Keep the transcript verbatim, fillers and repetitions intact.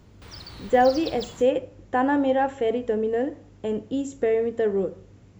Dalvey Estate Tanah Merah Ferry Terminal and East Perimeter Road